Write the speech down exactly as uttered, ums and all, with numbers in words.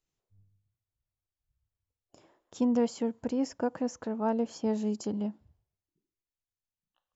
киндер сюрприз как раскрывали все жители